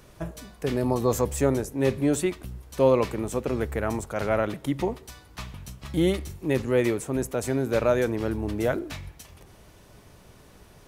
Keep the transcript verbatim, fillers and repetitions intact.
Tenemos dos opciones, NetMusic, todo lo que nosotros le queramos cargar al equipo, y NetRadio, son estaciones de radio a nivel mundial.